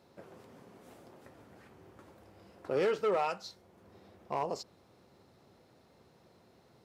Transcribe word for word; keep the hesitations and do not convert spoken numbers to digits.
So here's the rods. All the